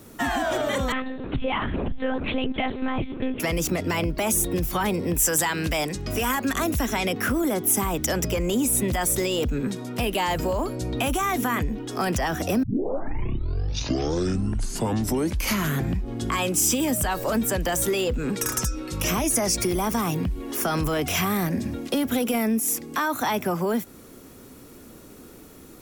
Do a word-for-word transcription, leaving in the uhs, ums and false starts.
Ja, so klingt das meistens. Wenn ich mit meinen besten Freunden zusammen bin. Wir haben einfach eine coole Zeit und genießen das Leben. Egal wo, egal wann und auch immer. Freund vom Vulkan. Ein Cheers auf uns und das Leben. Kaiserstühler Wein vom Vulkan. Übrigens auch Alkohol.